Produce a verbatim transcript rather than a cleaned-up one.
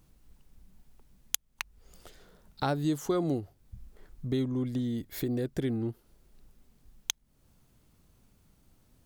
Aviefue beluli fenêtre nu.